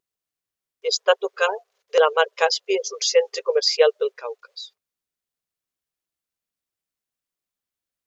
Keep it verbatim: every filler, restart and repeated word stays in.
Està a tocar de la mar Càspia i és un centre comercial pel Caucas.